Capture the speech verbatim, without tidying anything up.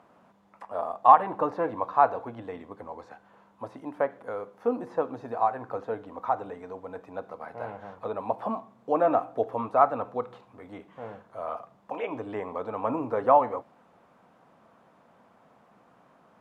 art and culture की मखादा अखोगी लेरिबा कनोगसे मसी in fact film itself Masih art and culture की मखादा लेगदोब नति नत्तबा हाइता अदुना मफम ओनना पोफम जादना pot खिनबगी पंगलेंग the Laing अदुना मनुंग the याविबा